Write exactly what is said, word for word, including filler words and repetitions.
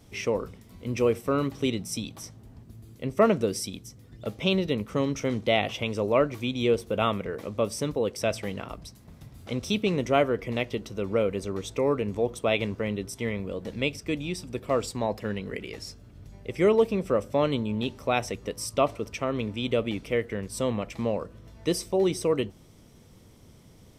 short, enjoy firm pleated seats. In front of those seats, a painted and chrome-trimmed dash hangs a large V D O speedometer above simple accessory knobs. And keeping the driver connected to the road is a restored and Volkswagen-branded steering wheel that makes good use of the car's small turning radius. If you're looking for a fun and unique classic that's stuffed with charming V W character and so much more, this fully sorted